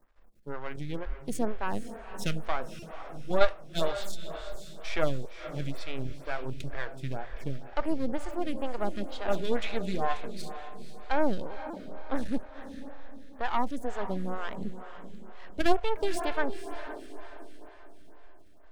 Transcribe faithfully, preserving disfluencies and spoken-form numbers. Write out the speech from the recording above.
What did you give it? A seven five. seven five. What else show have you seen that would compare to that show? Okay, well, this is what I think about that show. Like, what would you give The Office? Oh. The Office is like a nine. But I think there's different...